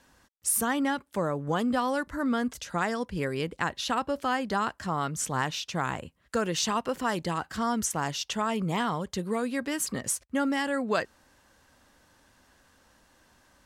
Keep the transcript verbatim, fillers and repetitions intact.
Sign up for a one dollar per month trial period at shopify.com slash try. Go to shopify.com slash try now to grow your business, no matter what.